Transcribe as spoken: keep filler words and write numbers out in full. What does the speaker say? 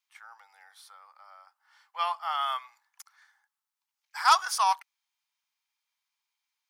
German there. So, uh, well, um, how this all